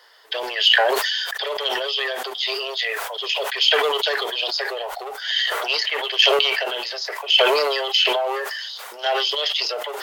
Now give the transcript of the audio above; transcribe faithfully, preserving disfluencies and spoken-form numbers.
do mieszkań. Problem leży jakby gdzie indziej. Otóż od pierwszego lutego bieżącego roku Miejskie Wodociągi i Kanalizacja w Koszalinie nie otrzymały należności za to